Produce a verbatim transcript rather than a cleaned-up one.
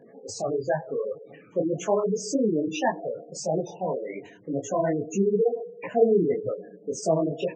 the son of Zechariah; from the tribe of Simeon, Shaphat, the son of Hori; from the tribe of Judah, Kalib, the son of Jephthah;